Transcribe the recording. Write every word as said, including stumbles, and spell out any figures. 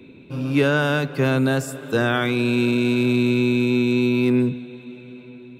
إياك نستعين